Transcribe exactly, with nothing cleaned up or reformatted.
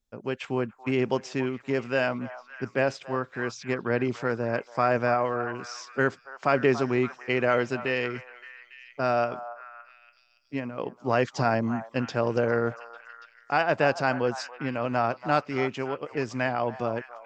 which would be able to give them the best workers to get ready for that five hours or five days a week, eight hours a day, uh, you know, lifetime until they're, I, at that time was, you know, not, not the age it is now, but